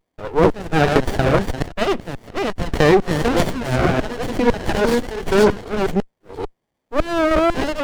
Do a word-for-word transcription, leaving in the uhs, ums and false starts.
Welcome back in town. Okay.